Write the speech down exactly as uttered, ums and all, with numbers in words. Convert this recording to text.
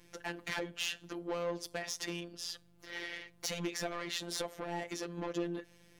and coach the world's best teams. Team acceleration software is a modern